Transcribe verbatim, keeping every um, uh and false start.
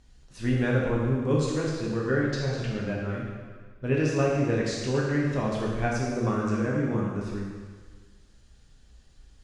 The three men upon whom most rested were very taciturn that night, but it is likely that extraordinary thoughts were passing in the minds of every one of the three.